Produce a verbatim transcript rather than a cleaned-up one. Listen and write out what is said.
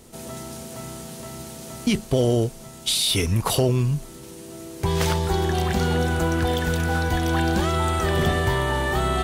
一波闲空。